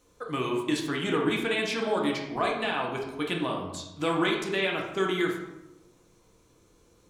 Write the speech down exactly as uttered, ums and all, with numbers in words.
Move is for you to refinance your mortgage right now with Quicken Loans. The rate today on a thirty-year